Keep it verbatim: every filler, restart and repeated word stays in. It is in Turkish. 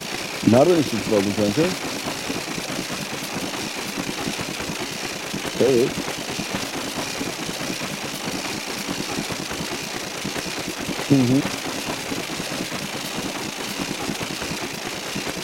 Nereden ışıntı aldın kanka? Evet. Hı hı.